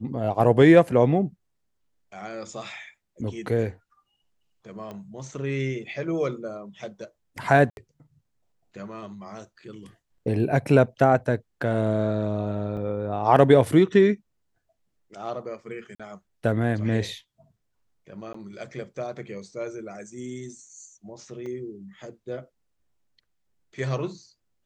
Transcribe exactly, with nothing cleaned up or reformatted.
عربية في العموم. آه صح اكيد. اوكي. تمام. مصري حلو ولا محدق؟ حادق. تمام معاك يلا. الأكلة بتاعتك آه، عربي أفريقي. عربي افريقي نعم. تمام صحيح. ماشي. تمام. الاكله بتاعتك يا استاذ العزيز مصري ومحدق، فيها رز؟